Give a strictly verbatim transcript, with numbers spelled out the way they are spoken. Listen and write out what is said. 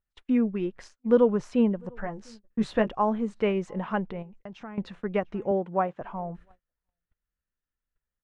few weeks, little was seen of the prince, who spent all his days in hunting and trying to forget the old wife at home.